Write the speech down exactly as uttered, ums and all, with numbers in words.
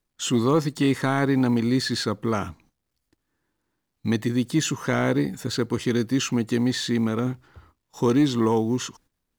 Σου δόθηκε η χάρη να μιλήσεις απλά. Με τη δική σου χάρη θα σε αποχαιρετήσουμε κι εμείς σήμερα, χωρίς λόγους,